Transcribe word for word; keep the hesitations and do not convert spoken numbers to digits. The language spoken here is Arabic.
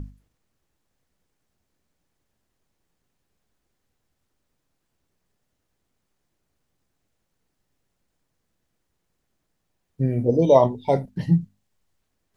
مم، جميل يا عم الحاج.